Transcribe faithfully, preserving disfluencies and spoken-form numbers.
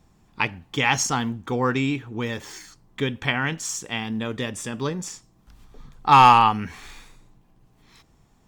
I guess I'm Gordy with good parents and no dead siblings. Um,